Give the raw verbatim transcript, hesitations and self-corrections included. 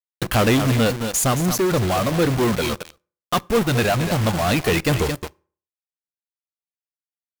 കടയിൽ നിന്ന് സമൂസയുടെ മണം വരുമ്പോഴുണ്ടല്ലോ, അപ്പോൾ തന്നെ രണ്ടെണ്ണം വാങ്ങി കഴിക്കാൻ തോന്നും.